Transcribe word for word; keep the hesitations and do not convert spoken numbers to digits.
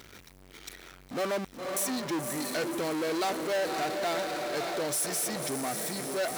Nɔnɔmesi dzogoe etɔ̃ le la ƒe tata etɔ̃ sisi dzomafi ƒe